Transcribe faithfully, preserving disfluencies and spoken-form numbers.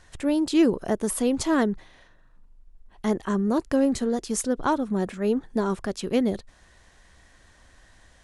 dreamed you at the same time. And I'm not going to let you slip out of my dream now I've got you in it.